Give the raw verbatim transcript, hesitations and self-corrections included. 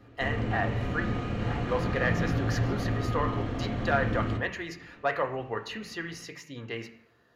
and ad-free. You also get access to exclusive historical deep dive documentaries like our World War Two series, sixteen days.